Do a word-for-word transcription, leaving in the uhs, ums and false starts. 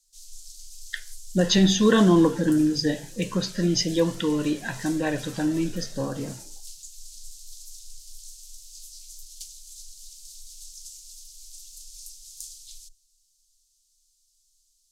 La censura non lo permise e costrinse gli autori a cambiare totalmente storia.